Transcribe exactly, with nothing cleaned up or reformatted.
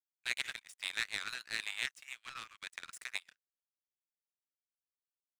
لأجل الاستيلاء على الآليات والعربات العسكرية.